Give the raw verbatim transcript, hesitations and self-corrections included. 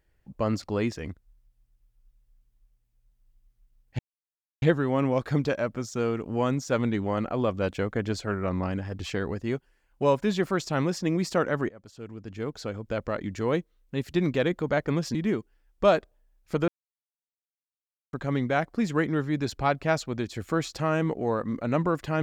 buns glazing. Hey everyone, welcome to episode one seventy-one. I love that joke. I just heard it online. I had to share it with you. Well, if this is your first time listening, we start every episode with a joke, so I hope that brought you joy. And if you didn't get it, go back and listen. You do. But for those for coming back, please rate and review this podcast, whether it's your first time or a number of times.